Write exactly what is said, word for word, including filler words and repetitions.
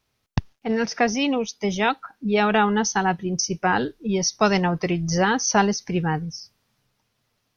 En els casinos de joc hi haurà una sala principal i es poden autoritzar sales privades.